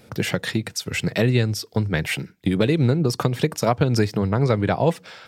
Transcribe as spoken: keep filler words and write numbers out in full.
Krieg zwischen Aliens und Menschen. Die Überlebenden des Konflikts rappeln sich nun langsam wieder auf